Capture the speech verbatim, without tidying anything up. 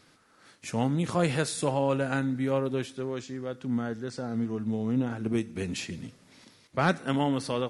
شما میخوای حس و حال انبیا رو داشته باشی و تو مجلس امیرالمومنین اهل بیت بنشینی. بعد امام صادق